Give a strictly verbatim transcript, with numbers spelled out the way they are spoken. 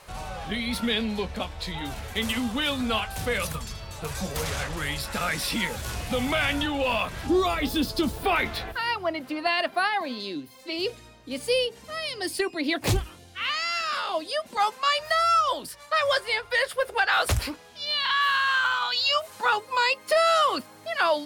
These men look up to you, and you will not fail them. The boy I raised dies here. The man you are rises to fight. I wouldn't do that if I were you, thief. You see, I am a superhero. Ow! You broke my nose! I wasn't even finished with what I was... Ow! You broke my tooth! You know,